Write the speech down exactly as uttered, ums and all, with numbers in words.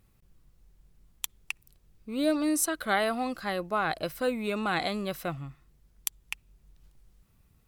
Wiem nsakrae ho nkaebɔ a ɛfa wiem a ɛnyɛ fɛ ho.